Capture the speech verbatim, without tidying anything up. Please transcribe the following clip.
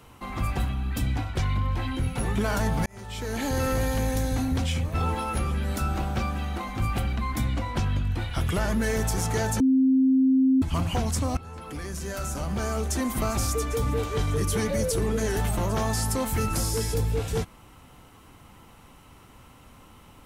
Life may change. Our climate is getting unhalted. Glaciers are melting fast. It will be too late for us to fix.